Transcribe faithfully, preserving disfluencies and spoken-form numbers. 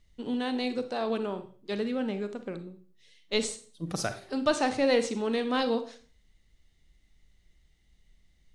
Una anécdota, bueno, yo le digo anécdota, pero no. Es, es un pasaje. Un pasaje de Simón el Mago.